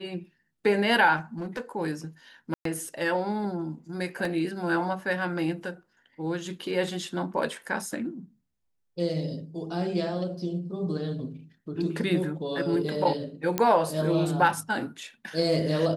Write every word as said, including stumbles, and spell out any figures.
peneirar muita coisa. Mas é um um mecanismo, é uma ferramenta hoje que a gente não pode ficar sem. É, o- a I A ela tem um problema, porque o que que Incrível, é ocorre? muito bom. É, Eu gosto, eu uso ela, bastante. é, ela,